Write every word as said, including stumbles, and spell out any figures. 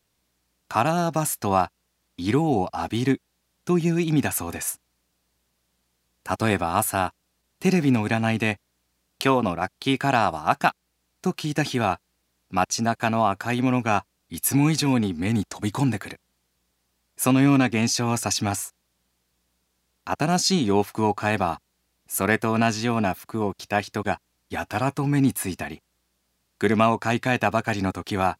カラーバストは色を浴びるという意味だそうです。例えば朝、テレビの占いで今日のラッキーカラーは赤と聞いた日は、街中の赤いものがいつも以上に目に飛び込んでくる。そのような現象を指します。新しい洋服を買えば、それと同じような服を着た人がやたらと目についたり、車を買い替えたばかりの時は